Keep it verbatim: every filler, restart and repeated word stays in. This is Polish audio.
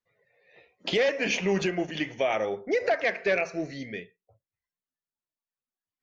Kiedyś ludzie mówili gwarą, nie tak jak teraz mówimy.